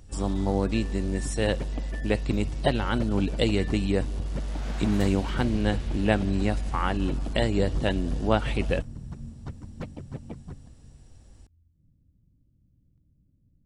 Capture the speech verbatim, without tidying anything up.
مواليد النساء، لكن اتقال عنه الآية دي إن يوحنا لم يفعل آية واحدة.